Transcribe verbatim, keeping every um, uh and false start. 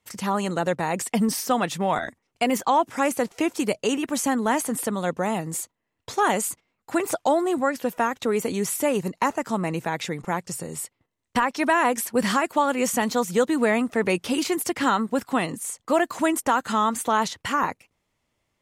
Italian leather bags, and so much more. And is all priced at fifty to eighty percent less than similar brands. Plus, Quince only works with factories that use safe and ethical manufacturing practices. Pack your bags with high-quality essentials you'll be wearing for vacations to come with Quince. Go to quince.com slash pack